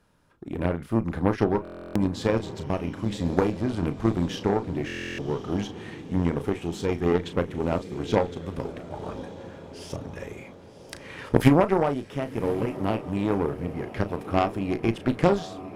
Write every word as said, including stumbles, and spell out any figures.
The United Food and Commercial Workers Union says it's about increasing wages and improving store conditions for workers. Union officials say they expect to announce the results of the vote on Sunday. If you wonder why you can't get a late night meal or maybe a cup of coffee, it's because